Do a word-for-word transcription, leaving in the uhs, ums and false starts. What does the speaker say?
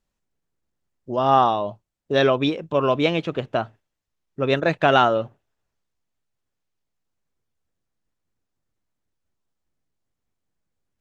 Wow. De lo bien, por lo bien hecho que está. Lo bien rescalado.